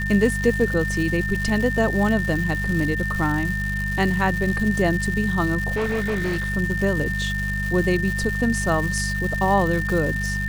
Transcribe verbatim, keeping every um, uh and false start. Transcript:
In this difficulty, they pretended that one of them had committed a crime and had been condemned to be hung a quarter of a league from the village, where they betook themselves with all their goods.